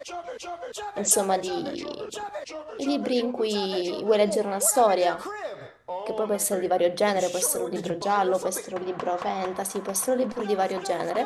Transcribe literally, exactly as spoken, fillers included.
insomma, di, i libri in cui vuoi leggere una storia, che poi può essere di vario genere, può essere un libro giallo, può essere un libro fantasy, può essere un libro di vario genere.